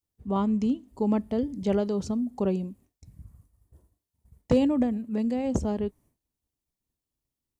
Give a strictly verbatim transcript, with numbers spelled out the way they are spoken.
வாந்தி, குமட்டல், ஜலதோஷம் குறையும். தேனுடன் வெங்காய சாறு